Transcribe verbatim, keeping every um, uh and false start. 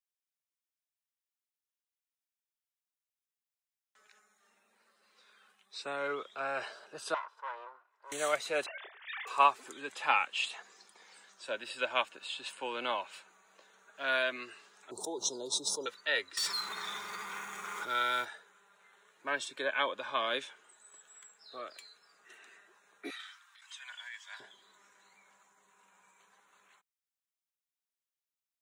So, uh, this is, you know, I said half it was attached, so this is the half that's just fallen off. Um, unfortunately, she's full of eggs. Uh, managed to get it out of the hive, but turn it over.